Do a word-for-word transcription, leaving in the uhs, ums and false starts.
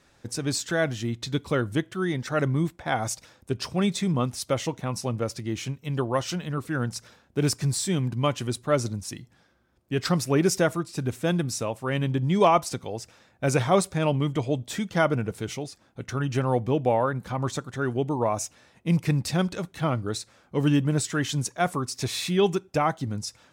of his strategy to declare victory and try to move past the twenty-two month special counsel investigation into Russian interference that has consumed much of his presidency. Yet Trump's latest efforts to defend himself ran into new obstacles as a House panel moved to hold two cabinet officials, Attorney General Bill Barr and Commerce Secretary Wilbur Ross, in contempt of Congress over the administration's efforts to shield documents